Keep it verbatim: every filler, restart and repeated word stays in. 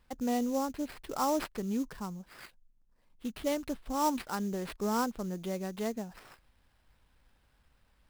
Batman wanted to oust the newcomers. He claimed the farms under his grant from the Jagga Jaggas.